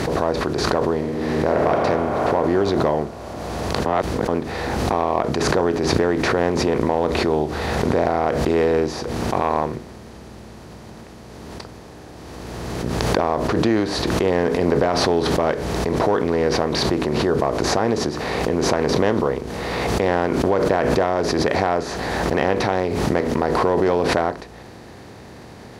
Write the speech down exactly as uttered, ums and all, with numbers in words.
prize for discovering that about ten, twelve years ago. I found, uh, discovered this very transient molecule that is um, uh, produced in, in the vessels, but importantly, as I'm speaking here about the sinuses, in the sinus membrane. And what that does is it has an antimicrobial effect.